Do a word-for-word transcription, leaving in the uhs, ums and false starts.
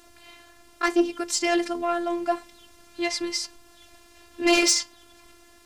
I think you could stay a little while longer. Yes, miss. Miss.